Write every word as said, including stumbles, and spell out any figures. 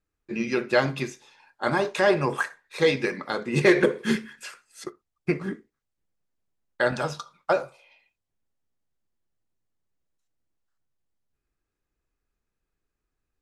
the New York Yankees, and I kind of hate them at the end. So, and that's I,